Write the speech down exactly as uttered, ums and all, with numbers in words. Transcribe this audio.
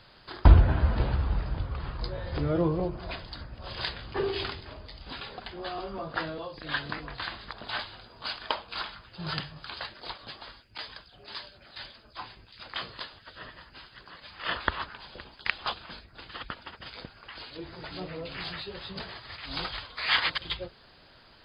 Ja, roh, roh.